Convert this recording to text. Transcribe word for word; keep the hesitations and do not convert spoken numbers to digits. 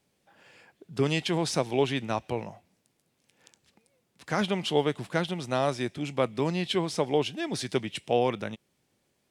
do niečoho sa vložiť naplno. V každom človeku, v každom z nás je túžba do niečoho sa vložiť. Nemusí to byť šport, ani